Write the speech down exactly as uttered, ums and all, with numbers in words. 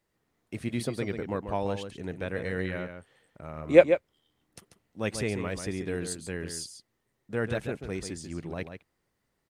if you do something a bit more polished in a better area, um, yep. yep. like say in my city, there's there's there are definite places you would like